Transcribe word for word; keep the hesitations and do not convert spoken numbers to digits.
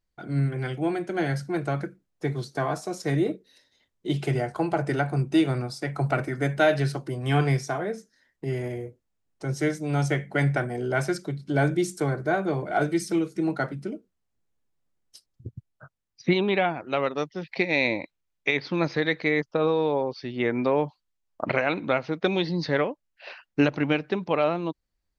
Mm, En algún momento me habías comentado que te gustaba esta serie y quería compartirla contigo, no sé, compartir detalles, opiniones, ¿sabes? Eh, entonces, no sé, cuéntame, ¿la has escuch- la has visto, verdad? ¿O has visto el último capítulo? Sí, mira, la verdad es que es una serie que he estado siguiendo real, para serte muy sincero, la primera temporada no